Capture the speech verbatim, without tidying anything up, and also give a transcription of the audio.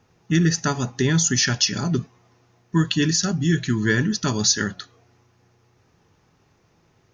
Ele estava tenso e chateado? porque ele sabia que o velho estava certo.